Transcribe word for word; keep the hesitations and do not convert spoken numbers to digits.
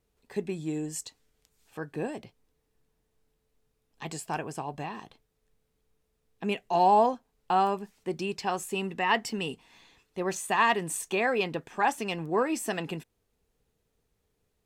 could be used for good. I just thought it was all bad. I mean, all of the details seemed bad to me. They were sad and scary and depressing and worrisome and confusing.